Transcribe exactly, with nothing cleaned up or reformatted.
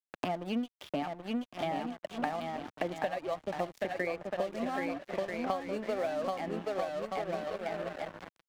and unique and unique and and I just found out you also help to create clothing line called Lubero and Lubero and